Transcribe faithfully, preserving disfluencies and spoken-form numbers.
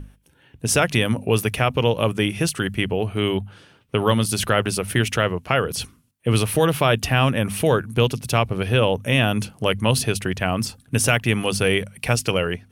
Nisactium was the capital of the History people, who the Romans described as a fierce tribe of pirates. It was a fortified town and fort built at the top of a hill, and, like most History towns, Nisactium was a castellary.